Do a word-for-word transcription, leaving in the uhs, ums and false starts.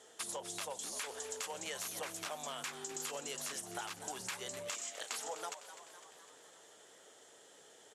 Soft, soft, soft. Tony is soft, come on. Tony is just that cool, the enemy. It's one up.